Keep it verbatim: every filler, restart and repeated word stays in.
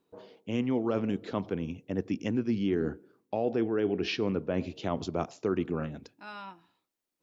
annual revenue company, and at the end of the year, all they were able to show in the bank account was about thirty grand. Oh.